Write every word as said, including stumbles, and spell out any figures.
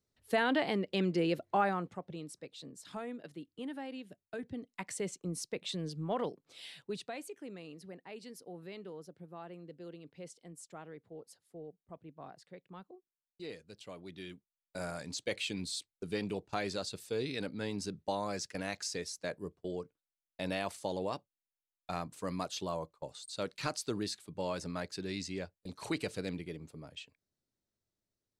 Founder and M D of Ion Property Inspections, home of the innovative open access inspections model, which basically means when agents or vendors are providing the building and pest and strata reports for property buyers. Correct, Michael? Yeah, that's right. We do uh, inspections. The vendor pays us a fee, and it means that buyers can access that report and our follow-up um, for a much lower cost. So it cuts the risk for buyers and makes it easier and quicker for them to get information.